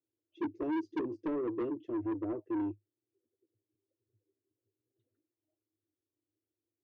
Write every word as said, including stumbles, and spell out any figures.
She plans to install a bench on her balcony.